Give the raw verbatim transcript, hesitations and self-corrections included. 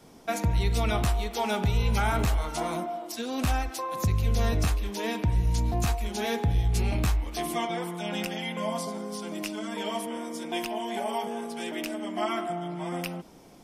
You're gonna, you're gonna be my lover tonight. I'll take you with, take you with me, take you with me. Mm. What if I left, then it made no sense? And you tell your friends and they hold your hands, baby, never mind, never mind.